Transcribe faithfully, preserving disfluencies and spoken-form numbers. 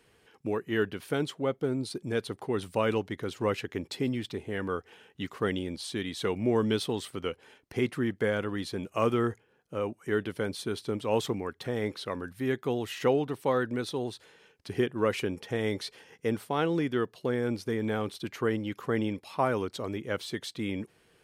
More air defense weapons, and that's, of course, vital because Russia continues to hammer Ukrainian cities. So more missiles for the Patriot batteries and other uh, air defense systems, also more tanks, armored vehicles, shoulder-fired missiles to hit Russian tanks. And finally, there are plans they announced to train Ukrainian pilots on the F sixteen.